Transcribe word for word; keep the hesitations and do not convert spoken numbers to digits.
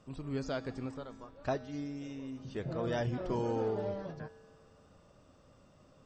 sulhu yasa aka ci nasara ba. Kaji Shekau ya hito